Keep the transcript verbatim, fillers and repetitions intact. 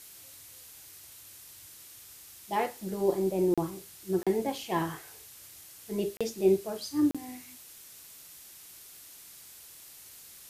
Dark blue and then white. Maganda siya. Manipis din for summer.